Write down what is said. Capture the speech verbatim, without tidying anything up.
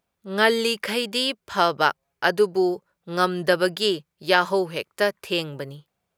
ꯉꯜꯂꯤꯈꯩꯗꯤ ꯐꯕ, ꯑꯗꯨꯕꯨ ꯉꯝꯗꯕꯒꯤ ꯌꯥꯍꯧ ꯍꯦꯛꯇ ꯊꯦꯡꯕꯅꯤ꯫